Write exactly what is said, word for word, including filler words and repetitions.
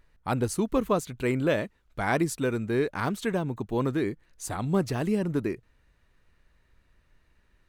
அந்த super fast ட்ரெயின்ல பாரிஸ்ல இருந்து ஆம்ஸ்டர்டாமுக்கு போனது செம்ம ஜாலியா இருந்தது.